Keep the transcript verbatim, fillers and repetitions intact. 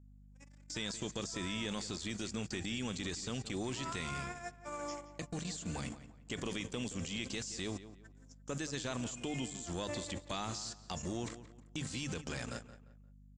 Sem a sua parceria, nossas vidas não teriam a direção que hoje têm. É por isso, mãe, que aproveitamos o dia que é seu, para desejarmos todos os votos de paz, amor e vida plena.